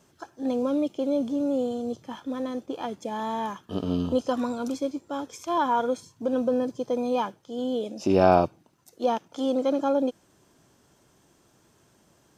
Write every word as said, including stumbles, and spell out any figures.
Neng mah mikirnya gini, nikah mah nanti aja. Mm-mm. Nikah mah nggak bisa dipaksa, harus bener-bener kitanya yakin. Siap. Yakin kan kalau nikah